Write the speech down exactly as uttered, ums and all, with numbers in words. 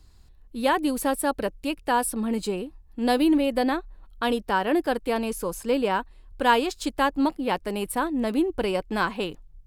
या दिवसाचा प्रत्येक तास म्हणजे नवीन वेदना आणि तारणकर्त्याने सोसलेल्या प्रायश्चित्तात्मक यातनेचा नवीन प्रयत्न आहे.